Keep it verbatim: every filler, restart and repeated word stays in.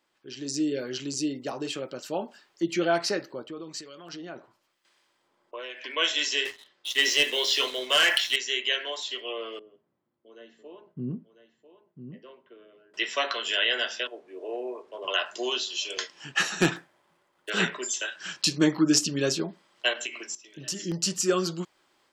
je les ai, je les ai gardés sur la plateforme et tu réaccèdes, quoi. Tu vois, donc c'est vraiment génial, quoi. Ouais, et puis moi je les ai, je les ai bon, sur mon Mac, je les ai également sur euh, mon iPhone. Mmh. Mon iPhone. Mmh. Et donc, euh, des fois, quand j'ai rien à faire au bureau, pendant la pause, je, je réécoute ça. Tu te mets un coup de stimulation? Un petit coup de stimulation. Une, une petite séance bouffe.